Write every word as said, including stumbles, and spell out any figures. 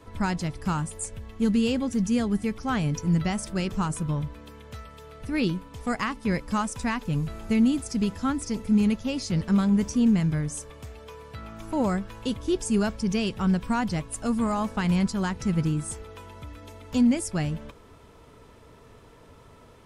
project costs, you'll be able to deal with your client in the best way possible. three. For accurate cost tracking, there needs to be constant communication among the team members. four. It keeps you up to date on the project's overall financial activities. In this way,